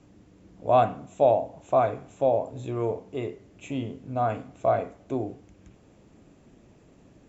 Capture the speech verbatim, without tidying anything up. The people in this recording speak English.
one four five four zero eight three nine five two